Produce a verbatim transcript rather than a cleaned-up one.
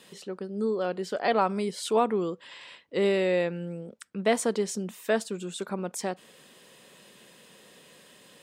slukket ned, og det så allermest sort ud. Øh, hvad så det sådan første, du så kommer til at